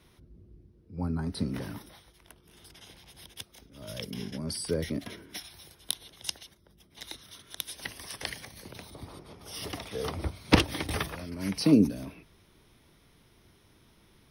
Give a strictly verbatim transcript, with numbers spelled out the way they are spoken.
one nineteen down. All right, give me one second. Okay, one nineteen down.